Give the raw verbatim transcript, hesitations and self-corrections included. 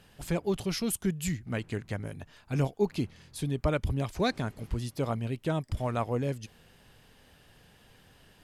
faire autre chose que du Michael Kamen. Alors ok, ce n'est pas la première fois qu'un compositeur américain prend la relève du